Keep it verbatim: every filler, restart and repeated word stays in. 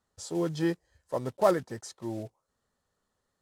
Soji from the Qualitex crew.